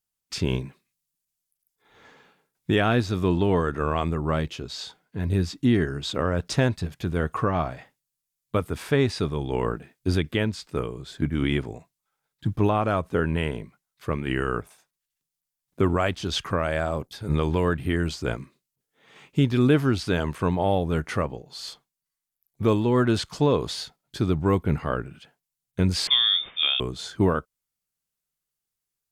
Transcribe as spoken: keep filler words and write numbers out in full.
eighteen. The eyes of the Lord are on the righteous, and his ears are attentive to their cry. But the face of the Lord is against those who do evil, to blot out their name from the earth. The righteous cry out, and the Lord hears them. He delivers them from all their troubles. The Lord is close to the brokenhearted, and saves those who are